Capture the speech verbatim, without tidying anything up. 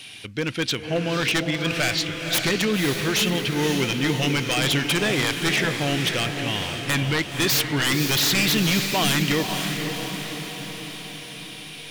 The benefits of home ownership even faster. Schedule your personal tour with a new home advisor today at Fisher Homes dot com and make this spring the season you find your